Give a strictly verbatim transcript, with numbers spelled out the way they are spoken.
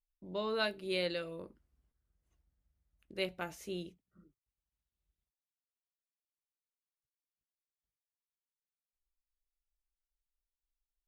Bodak Yellow. Despacito.